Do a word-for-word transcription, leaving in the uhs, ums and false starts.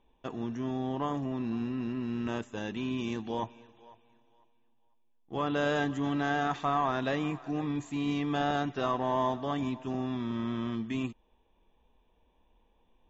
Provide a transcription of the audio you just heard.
أجورهن فريضة ولا جناح عليكم فيما تراضيتم به